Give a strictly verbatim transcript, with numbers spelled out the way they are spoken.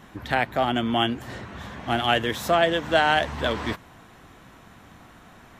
Tack on a month on either side of that. That would be